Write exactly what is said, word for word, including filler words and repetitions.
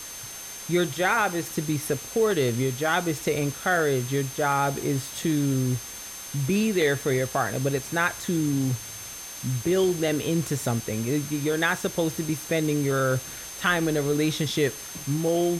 Your job is to be supportive. Your job is to encourage. Your job is to be there for your partner, but it's not to build them into something. You're not supposed to be spending your time in a relationship mold